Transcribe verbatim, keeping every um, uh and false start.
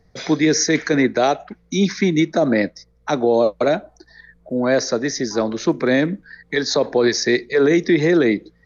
podia ser candidato infinitamente. Agora, com essa decisão do Supremo, ele só pode ser eleito e reeleito.